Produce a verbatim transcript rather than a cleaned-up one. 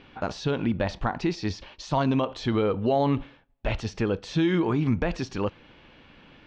That's certainly best practice, is sign them up to a one, better still a two, or even better still a